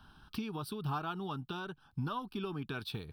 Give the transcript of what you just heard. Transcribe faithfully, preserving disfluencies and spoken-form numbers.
થી વસુધારાનું અંતર નવ કિલોમીટર છે.